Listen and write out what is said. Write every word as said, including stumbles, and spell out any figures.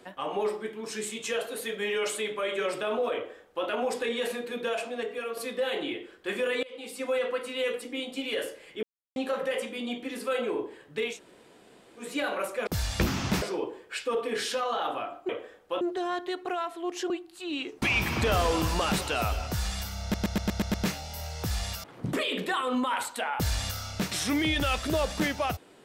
А может быть, лучше сейчас ты соберешься и пойдешь домой? Потому что если ты дашь мне на первом свидании, то вероятнее всего я потеряю к тебе интерес. И никогда тебе не перезвоню. Да еще друзьям расскажу, что ты шалава. Да, ты прав, лучше уйти. Big Down Master. Big Down Master. Жми на кнопку и под...